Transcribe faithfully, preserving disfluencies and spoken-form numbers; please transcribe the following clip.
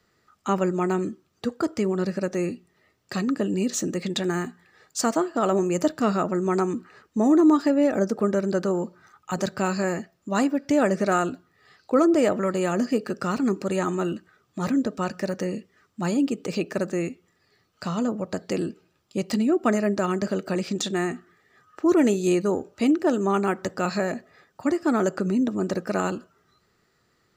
அவள் மனம் துக்கத்தை உணர்கிறது. கண்கள் நீர் சிந்துகின்றன. சதா காலமும் எதற்காக அவள் மனம் மௌனமாகவே அழுது கொண்டிருந்ததோ அதற்காக வாய்விட்டே அழுகிறாள். குழந்தை அவளுடைய அழுகைக்கு காரணம் புரியாமல் மருண்டு பார்க்கிறது, மயங்கி திகைக்கிறது. கால ஓட்டத்தில் எத்தனையோ பனிரெண்டு ஆண்டுகள் கழிகின்றன. பூரணி ஏதோ பெண்கள் மாநாட்டுக்காக கொடைக்கானலுக்கு மீண்டும் வந்திருக்கிறாள்.